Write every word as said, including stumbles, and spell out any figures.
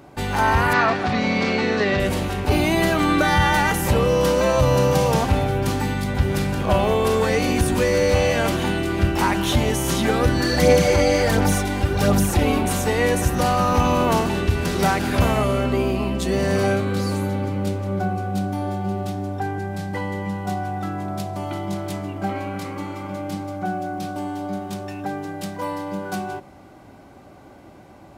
I feel it in my soul. Always when I kiss your lips, love sinks in slow like honey drips.